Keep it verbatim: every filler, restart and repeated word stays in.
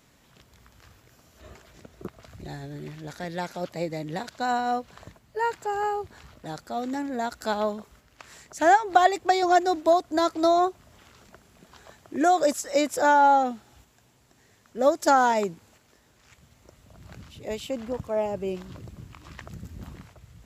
Lakaw tayo dyan. Lakaw. Lakaw. Lakaw ng lakaw. Sana balik ba yung ano, boat knock, no? Look, it's, it's, uh, low tide. I should go crabbing.